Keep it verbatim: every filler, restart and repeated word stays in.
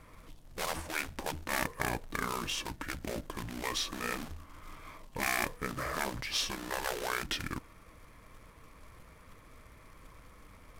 if we put that out there so people could listen in uh, and have just another way to